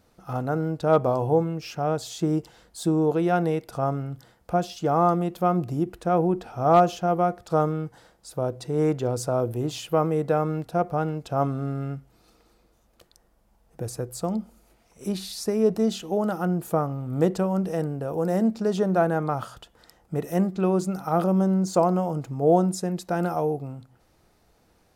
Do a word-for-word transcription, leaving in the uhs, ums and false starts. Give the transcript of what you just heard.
Ananta bahum shashi suryanetram pashyami tvam diptahutha shavaktram svatejasa vishvamidam tapantam. Übersetzung: Ich sehe dich ohne Anfang, Mitte und Ende, unendlich in deiner Macht. Mit endlosen Armen, Sonne und Mond sind deine Augen.